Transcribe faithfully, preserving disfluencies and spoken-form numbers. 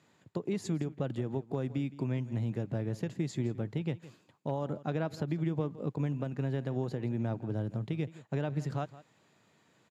तो इस वीडियो पर जो है वो कोई भी कमेंट नहीं कर पाएगा, सिर्फ इस वीडियो पर, ठीक है। और अगर आप सभी वीडियो पर कमेंट बंद करना चाहते हैं वो सेटिंग भी मैं आपको बता देता हूँ, ठीक है। अगर आप किसी खास